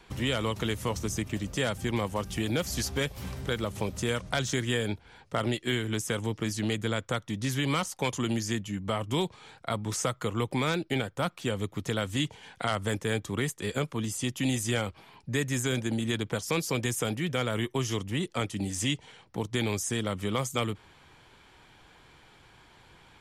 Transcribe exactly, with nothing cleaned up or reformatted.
Alors que les forces de sécurité affirment avoir tué neuf suspects près de la frontière algérienne. Parmi eux, le cerveau présumé de l'attaque du dix-huit mars contre le musée du Bardo, Abou Sakr Lokman, une attaque qui avait coûté la vie à vingt et un touristes et un policier tunisien. Des dizaines de milliers de personnes sont descendues dans la rue aujourd'hui en Tunisie pour dénoncer la violence dans le